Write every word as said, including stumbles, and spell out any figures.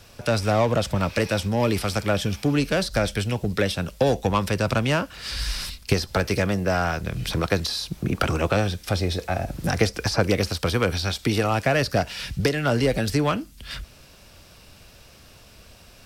d'obres quan apretes molt i fas declaracions públiques que després no compleixen, o com han fet a Premià, que és pràcticament de... Em sembla que ens... I perdoneu que faci eh, aquest, servir aquesta expressió, perquè s'espigen a la cara, és que venen el dia que ens diuen